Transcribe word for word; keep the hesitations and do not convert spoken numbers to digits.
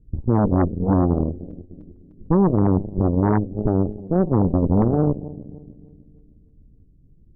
seventy-nine, seventy-nine.